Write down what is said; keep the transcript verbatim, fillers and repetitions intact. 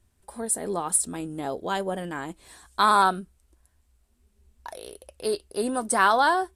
Of course, I lost my note. Why wouldn't I? Um, Amygdala